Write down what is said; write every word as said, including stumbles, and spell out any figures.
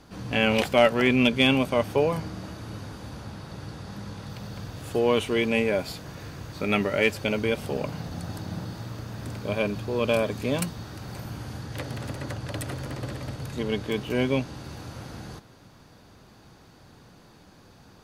And we'll start reading again with our four. Four is reading a yes. So number eight is going to be a four. Go ahead and pull it out again. Give it a good jiggle.